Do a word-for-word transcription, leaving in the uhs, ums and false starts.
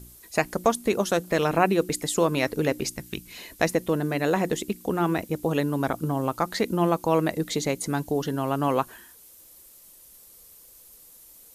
Sähköpostiosoitteella radio piste suomi ät yle piste fi tai sitten tuonne meidän lähetysikkunaamme ja puhelinnumero nolla kaksi nolla kolme yksi seitsemän kuusi nolla nolla.